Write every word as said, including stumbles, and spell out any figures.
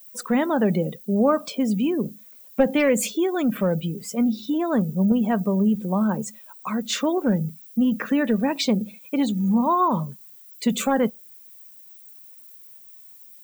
his grandmother did, warped his view. But there is healing for abuse and healing when we have believed lies. Our children need clear direction. It is wrong to try to